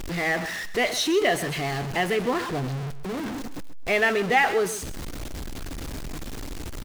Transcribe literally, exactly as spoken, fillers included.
have that she doesn't have as a black woman. And I mean, that was